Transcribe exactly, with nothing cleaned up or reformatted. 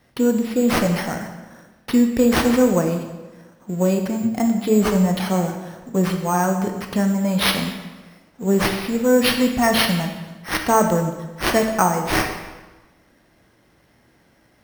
stood facing her, two paces away, waiting and gazing at her with wild determination, with feverishly passionate, stubborn, set eyes.